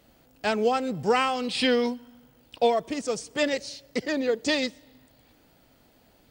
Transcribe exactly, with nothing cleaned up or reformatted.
and one brown shoe or a piece of spinach in your teeth,